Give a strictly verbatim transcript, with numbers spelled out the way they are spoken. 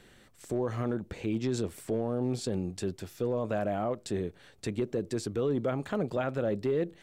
four hundred pages of forms and to, to fill all that out to, to get that disability. But I'm kind of glad that I did.